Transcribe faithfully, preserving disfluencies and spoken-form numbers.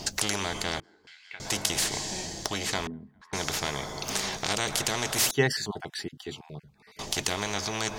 κλίμακα κατοίκηση που είχαμε στην επιφάνεια. Άρα κοιτάμε τις σχέσεις μεταξύ οικισμών. Κοιτάμε να δούμε